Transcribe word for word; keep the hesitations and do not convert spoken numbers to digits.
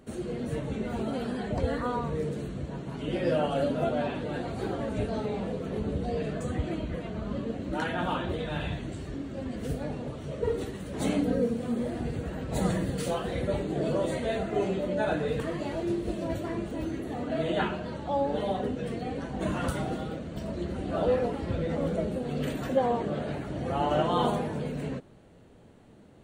来，那好，你来。Sono uno specchio in finale di via. Oh. Bravo.